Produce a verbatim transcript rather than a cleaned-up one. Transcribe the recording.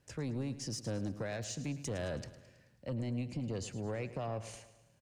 three weeks is done, the grass should be dead. And then you can just rake off